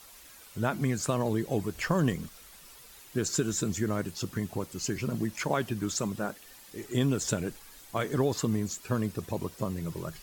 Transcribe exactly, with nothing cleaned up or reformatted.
And that means not only overturning the Citizens United Supreme Court decision, and we've tried to do some of that in the Senate, uh, it also means turning to public funding of elections.